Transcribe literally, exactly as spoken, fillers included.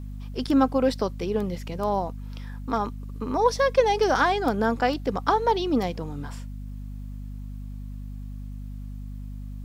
行きまくる人っているんですけど、まあ申し訳ないけど、ああいうのは何回行ってもあんまり意味ないと思います。